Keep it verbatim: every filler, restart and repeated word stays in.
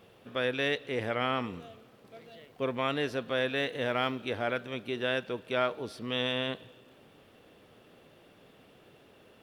पहले इहराम, कुर्बानी से पहले इहराम की हालत में की जाए तो क्या उसमें